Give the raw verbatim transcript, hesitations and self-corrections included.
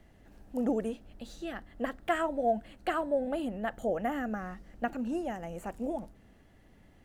มึงดูดิไอ้เหี้ยนัดเก้าโมงเก้าโมงไม่เห็นโผล่หน้ามานัดทำเหี้ยอะไรสัตว์ง่วง